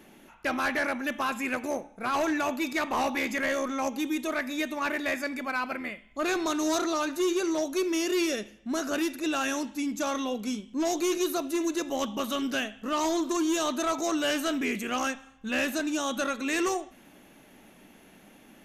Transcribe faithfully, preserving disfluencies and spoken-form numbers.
टमाटर अपने पास ही रखो। राहुल लौकी क्या भाव बेच रहे हो? लौकी भी तो रखी है तुम्हारे लहसुन के बराबर में। अरे मनोहर लाल जी, ये लौकी मेरी है, मैं खरीद के लाया हूँ तीन चार लौकी। लौकी की सब्जी मुझे बहुत पसंद है। राहुल तो ये अदरक और लहसुन बेच रहा है, लहसुन या अदरक ले लो।